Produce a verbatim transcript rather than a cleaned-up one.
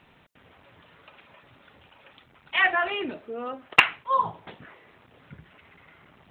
Evelyn! Quoi? Oh!